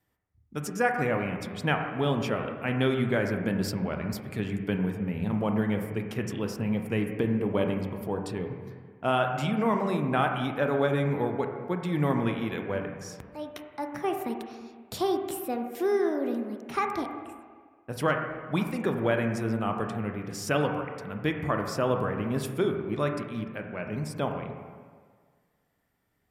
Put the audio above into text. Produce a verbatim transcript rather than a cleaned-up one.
That's exactly how he answers. Now, Will and Charlotte, I know you guys have been to some weddings because you've been with me. I'm wondering if the kids listening, if they've been to weddings before too. Uh, do you normally not eat at a wedding, or what, what do you normally eat at weddings? Like, of course, like cakes and food and like cupcakes. That's right. We think of weddings as an opportunity to celebrate, and a big part of celebrating is food. We like to eat at weddings, don't we?